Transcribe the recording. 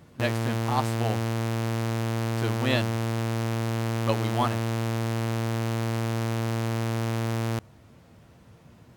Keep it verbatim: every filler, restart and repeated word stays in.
next to impossible to win, but we won it.